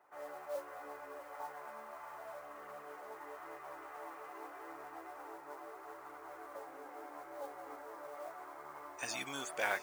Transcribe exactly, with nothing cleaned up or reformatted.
As you move back